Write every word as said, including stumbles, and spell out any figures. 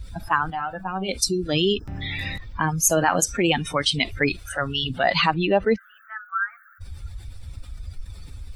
found out about it too late. Um, so that was pretty unfortunate for for me. But have you ever seen them live?